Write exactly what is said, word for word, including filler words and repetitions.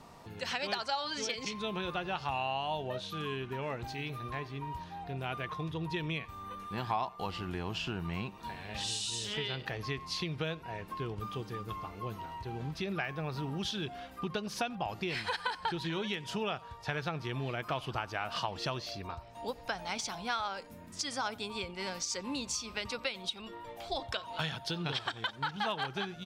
还没打招呼之前，听众朋友大家好，我是刘尔金，很开心跟大家在空中见面。您好，我是刘世明。哎，非常感谢庆芬哎，对我们做这样的访问啊。就我们今天来当然是无事不登三宝殿嘛，就是有演出了才来上节目来告诉大家好消息嘛。我本来想要制造一点点这种神秘气氛，就被你全部破梗了。哎呀，真的，你不知道我这